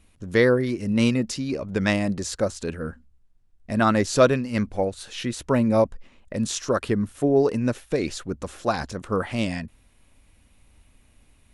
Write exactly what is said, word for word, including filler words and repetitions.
The very inanity of the man disgusted her, and on a sudden impulse she sprang up and struck him full in the face with the flat of her hand.